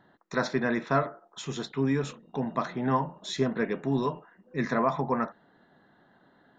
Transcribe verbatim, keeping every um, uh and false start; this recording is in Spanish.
Tras finalizar sus estudios compaginó, siempre que pudo, el trabajo con actuación.